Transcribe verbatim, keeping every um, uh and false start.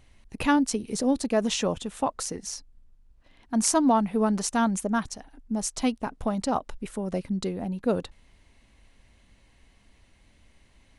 The county is altogether short of foxes, and someone who understands the matter must take that point up before they can do any good.